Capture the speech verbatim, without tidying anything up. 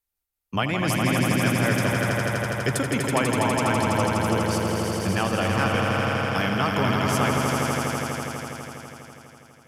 My name is Empire Tech. It took me quite a long time to develop the voice, and now that I have it, I am not going to be silent.